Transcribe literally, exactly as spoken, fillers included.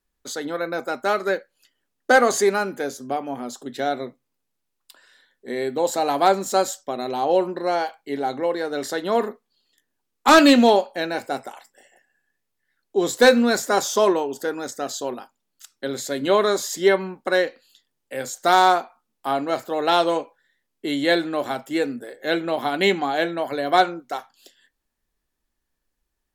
Señor, en esta tarde, pero sin antes vamos a escuchar eh, dos alabanzas para la honra y la gloria del Señor. Ánimo en esta tarde. Usted no está solo, usted no está sola. El Señor siempre está a nuestro lado y Él nos atiende, Él nos anima, Él nos levanta.